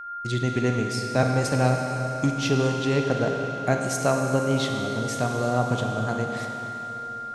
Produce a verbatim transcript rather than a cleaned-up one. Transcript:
Dicini bilemeyiz. Ben mesela üç yıl önceye kadar ben İstanbul'da ne işim var? Ben İstanbul'da ne yapacağım ben? Hani